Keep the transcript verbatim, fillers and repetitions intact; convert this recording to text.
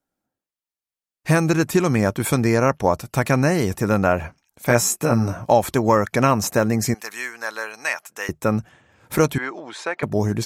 Händer det till och med att du funderar på att tacka nej till den där festen, afterworken, anställningsintervjun eller nätdejten för att du är osäker på hur det